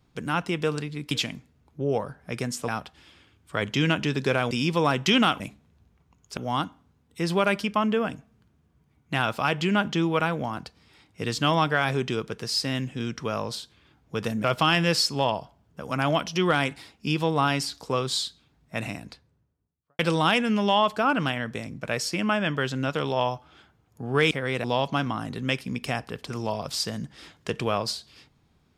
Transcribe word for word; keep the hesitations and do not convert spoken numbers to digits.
but not the ability to teaching war against the out. For I do not do the good I want, the evil I do not want is what I keep on doing. Now, if I do not do what I want, it is no longer I who do it, but the sin who dwells within me. I find this law, that when I want to do right, evil lies close at hand. I delight in the law of God in my inner being, but I see in my members another law, carry it, the law of my mind, and making me captive to the law of sin that dwells